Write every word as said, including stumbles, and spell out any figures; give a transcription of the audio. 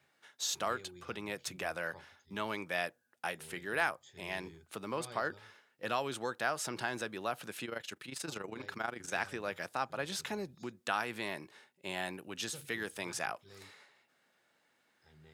start putting it together, knowing that I'd figure it out. And for the most part, it always worked out. Sometimes I'd be left with a few extra pieces or it wouldn't come out exactly like I thought, but I just kind of would dive in and would just figure things out.